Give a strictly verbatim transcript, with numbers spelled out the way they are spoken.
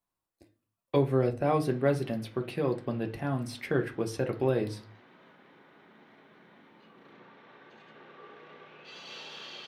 Over a thousand residents were killed when the town's church was set ablaze.